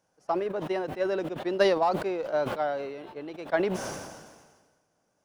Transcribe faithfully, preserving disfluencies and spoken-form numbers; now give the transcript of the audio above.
சமீபத்திய தேர்தலுக்கு பிந்தைய வாக்கு எண்ணிக்கை கணிப்பு